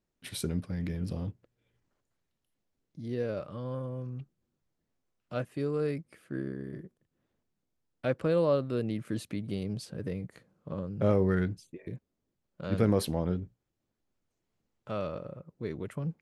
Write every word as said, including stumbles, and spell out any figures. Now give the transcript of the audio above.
interested in playing games on. Yeah, um, I feel like for I played a lot of the Need for Speed games, I think, on Oh, weird. P C. You play And Most Wanted. uh wait, which one?